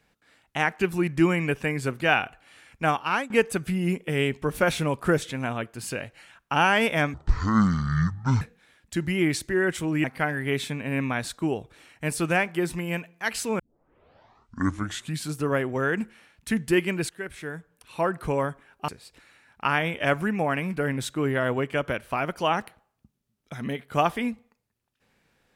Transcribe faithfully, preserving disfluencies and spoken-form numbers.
actively doing the things of God. Now, I get to be a professional Christian, I like to say. I am paid to be a spiritual leader in my congregation and in my school. And so that gives me an excellent, if excuse is the right word, to dig into Scripture, hardcore. I, every morning during the school year, I wake up at five o'clock, I make coffee,